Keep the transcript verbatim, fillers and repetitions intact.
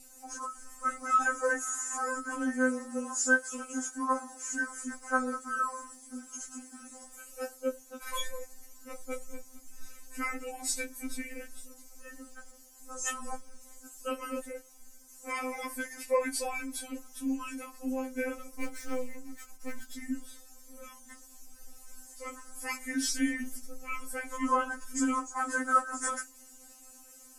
Well, I think it's probably time to, to wind up the one there that Buck showed you, which we're going to use. So, thank you, Steve. Thank you, Ryan. You know, I'm going to